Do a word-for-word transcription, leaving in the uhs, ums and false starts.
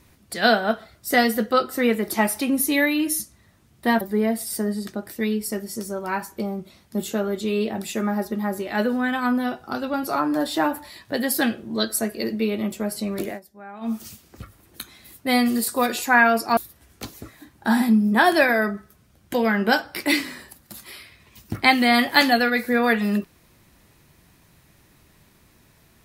Duh. Says the book three of the testing series. The Deadliest. So this is book three. So this is the last in the trilogy. I'm sure my husband has the other one on the other ones on the shelf, but this one looks like it would be an interesting read as well. Then the Scorched Trials. Another Bourne book. And then another Rick Riordan.